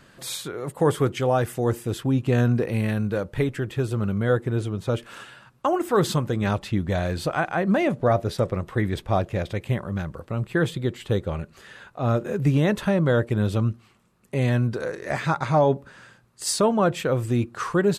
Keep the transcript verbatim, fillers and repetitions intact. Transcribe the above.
Of course, with July fourth this weekend and uh, patriotism and Americanism and such, I want to throw something out to you guys. I, I may have brought this up in a previous podcast. I can't remember, but I'm curious to get your take on it. Uh, the anti-Americanism and uh, how, how so much of the criticism